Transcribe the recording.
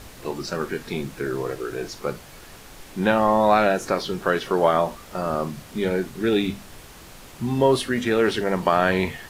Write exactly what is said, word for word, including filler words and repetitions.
till December fifteenth or whatever it is. But no, a lot of that stuff's been priced for a while. Um, you know, really, most retailers are going to buy